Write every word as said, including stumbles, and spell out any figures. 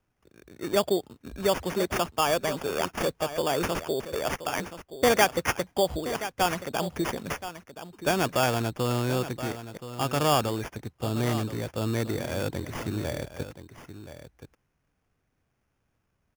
joku joskus lyksahtaa jotenkin ja sitten tulee iso skuuppi jostain. Pelkäättekö te kohuja? Tämä on ehkä tämä mun kysymys. Tänä päivänä toi on jotenkin aika raadollistakin toi meininki ja toi media ja jotenkin silleen, että